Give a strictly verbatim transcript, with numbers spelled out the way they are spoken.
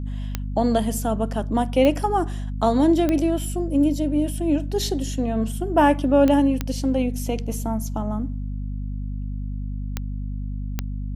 Onu da hesaba katmak gerek ama Almanca biliyorsun, İngilizce biliyorsun, yurt dışı düşünüyor musun? Belki böyle hani yurt dışında yüksek lisans falan.